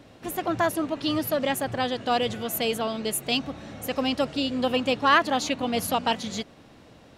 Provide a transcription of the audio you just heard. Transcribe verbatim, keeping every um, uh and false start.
Que você contasse um pouquinho sobre essa trajetória de vocês ao longo desse tempo. Você comentou que em noventa e quatro, acho que começou a parte de